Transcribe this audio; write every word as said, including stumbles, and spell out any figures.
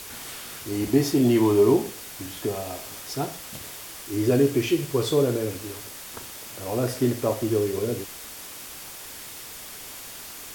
et baisser le niveau de l'eau jusqu'à ça, et ils allaient pêcher du poisson à la mer. Alors là, c'était une partie de rigolade.